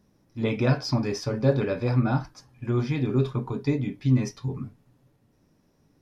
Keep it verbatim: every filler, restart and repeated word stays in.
Les gardes sont des soldats de la Wehrmacht logés de l'autre côté du Peenestrom.